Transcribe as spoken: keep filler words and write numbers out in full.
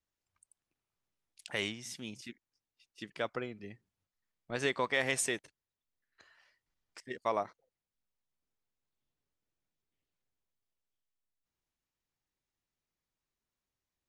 Aí sim, tive, tive que aprender. Mas aí, qual que é a receita que você ia falar?